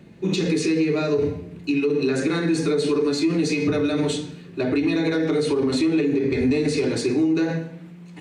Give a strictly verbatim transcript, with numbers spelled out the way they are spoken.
lucha que se ha llevado y lo, las grandes transformaciones, siempre hablamos, la primera gran transformación, la independencia, la segunda,